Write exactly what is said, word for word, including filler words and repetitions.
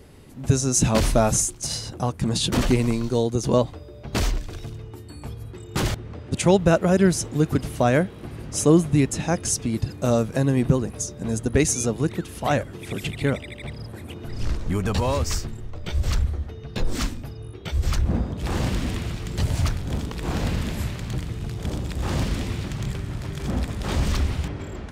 This is how fast Alchemist should be gaining gold as well. The Troll Batrider's Liquid Fire slows the attack speed of enemy buildings and is the basis of Liquid Fire for Jakiro. You're the boss.